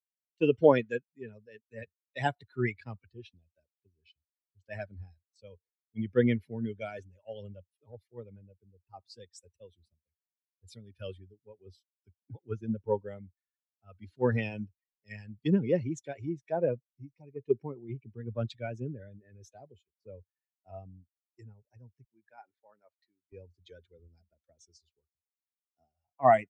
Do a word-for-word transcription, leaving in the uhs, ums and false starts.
to the point that, you know, that, that they have to create competition at that position, which they haven't had. So when you bring in four new guys and they all end up, all four of them end up in the top six, that tells you something. It certainly tells you that what was what was in the program uh, beforehand. And you know, yeah, he's got he's got to he's got to get to a point where he can bring a bunch of guys in there and, and establish it. So, um, you know, I don't think we've gotten far enough to be able to judge whether or not that process is working. Uh, all right,